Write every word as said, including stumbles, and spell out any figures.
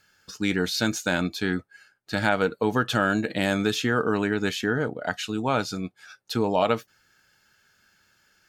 leaders since then to to have it overturned. And this year, earlier this year, it actually was. And to a lot of